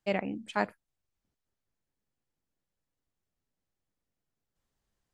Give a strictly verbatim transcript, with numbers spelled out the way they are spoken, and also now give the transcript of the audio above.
يعني مش عارفة.